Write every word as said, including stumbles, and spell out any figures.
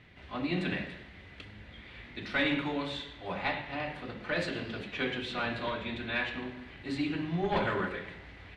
on the internet. The training course, or Hat Pat, for the president of Church of Scientology International is even more horrific.